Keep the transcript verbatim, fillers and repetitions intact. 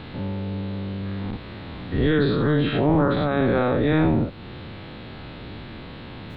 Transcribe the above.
Here's one more time out again.